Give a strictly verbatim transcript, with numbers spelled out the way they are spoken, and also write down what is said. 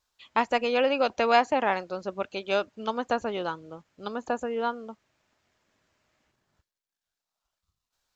Hasta que yo le digo, te voy a cerrar entonces porque yo no me estás ayudando. No me estás ayudando.